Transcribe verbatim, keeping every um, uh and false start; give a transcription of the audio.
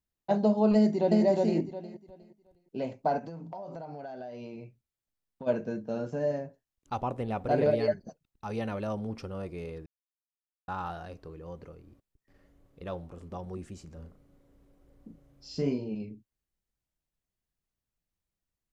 dos goles de tiro libre así, les parte otra moral ahí fuerte. Entonces, Aparte en la la previa rivalidad. habían, habían hablado mucho, ¿no? De que nada, esto que lo otro, y era un resultado muy difícil también. Sí,